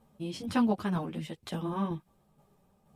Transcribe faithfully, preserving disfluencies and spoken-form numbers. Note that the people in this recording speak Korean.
신청곡 하나 올리셨죠.